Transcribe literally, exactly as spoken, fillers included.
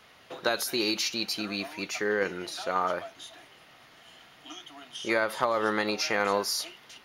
that's the H D T V feature, and uh, you have however many channels.